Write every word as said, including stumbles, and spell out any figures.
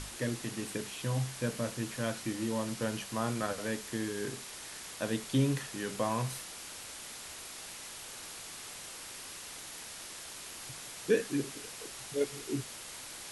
quelques déceptions. Je sais pas si tu as suivi One Punch Man avec, euh, avec King, je pense. Mais, euh,